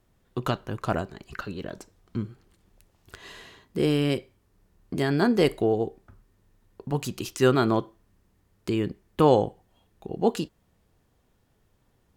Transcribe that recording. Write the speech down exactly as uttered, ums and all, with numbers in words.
受かった受からないに限らず。うん。で、じゃあなんでこう、簿記って必要なのっていうと、こう簿記